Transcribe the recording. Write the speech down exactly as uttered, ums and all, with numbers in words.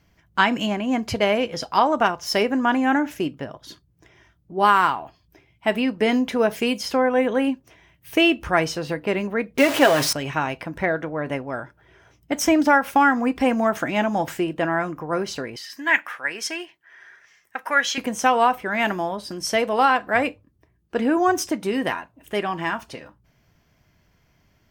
I'm Annie, and today is all about saving money on our feed bills. Wow! Have you been to a feed store lately? Feed prices are getting ridiculously high compared to where they were. It seems our farm, we pay more for animal feed than our own groceries. Isn't that crazy? Of course, you can sell off your animals and save a lot, right? But who wants to do that if they don't have to?